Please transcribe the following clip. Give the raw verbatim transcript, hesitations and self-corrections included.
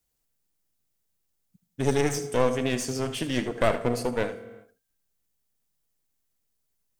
Beleza, então, Vinícius, eu te ligo, cara, quando eu souber.